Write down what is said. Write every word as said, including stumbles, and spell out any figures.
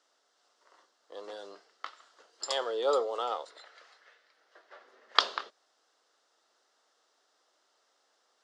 and then hammer the other one out.